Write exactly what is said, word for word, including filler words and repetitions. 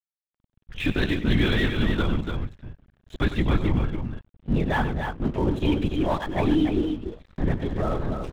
Считайте невероятным удовольствием. Спасибо огромное. Недавно мы получили письмо от Оливии. Она прислала